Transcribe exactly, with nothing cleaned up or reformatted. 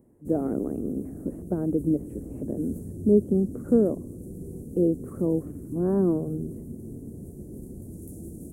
"Darling," responded Mistress Hibbins, making Pearl a profound